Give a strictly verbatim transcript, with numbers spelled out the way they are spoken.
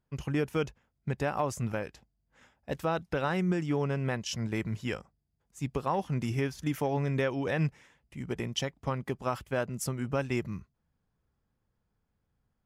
kontrolliert wird, mit der Außenwelt. Etwa drei Millionen Menschen leben hier. Sie brauchen die Hilfslieferungen der U N, die über den Checkpoint gebracht werden, zum Überleben.